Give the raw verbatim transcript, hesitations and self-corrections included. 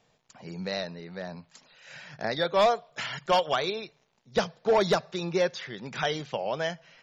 Amen, Amen。誒，若果各位入過入邊嘅團契伙咧，